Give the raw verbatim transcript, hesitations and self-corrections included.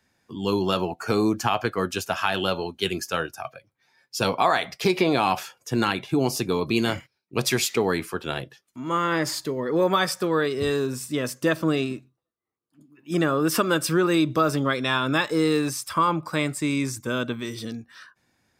low level code topic or just a high level getting started topic. So, all right, kicking off tonight, who wants to go? Abina, what's your story for tonight? My story. Well, my story is, yes, definitely, you know, there's something that's really buzzing right now, and that is Tom Clancy's The Division.